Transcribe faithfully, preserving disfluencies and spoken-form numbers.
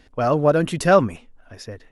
"Well, why don't you tell me?" I said.